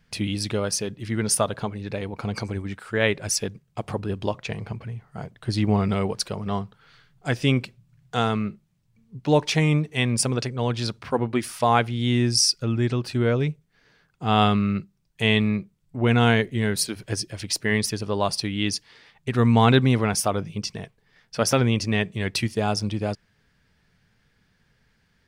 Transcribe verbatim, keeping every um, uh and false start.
Two years ago, I said, if you're going to start a company today, what kind of company would you create? I said, uh, probably a blockchain company, right? Because you want to know what's going on. I think um, blockchain and some of the technologies are probably five years a little too early. Um, and when I, you know, sort of as I've experienced this over the last two years, it reminded me of when I started the internet. So I started the internet, you know, two thousand, two thousand.